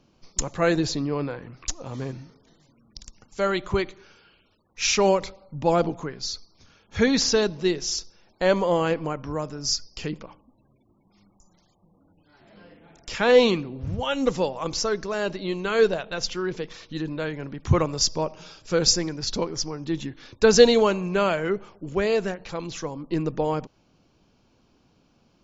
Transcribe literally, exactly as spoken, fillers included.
I pray this in your name. Amen. Very quick, short Bible quiz. Who said this? Am I my brother's keeper? Cain. Wonderful. I'm so glad that you know that. That's terrific. You didn't know you're going to be put on the spot first thing in this talk this morning, did you? Does anyone know where that comes from in the Bible?